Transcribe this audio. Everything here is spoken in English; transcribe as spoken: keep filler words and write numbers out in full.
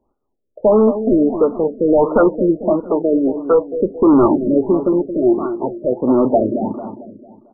Quality refers to location, Pennsylvania, first casino, making from China at Pocono Diner.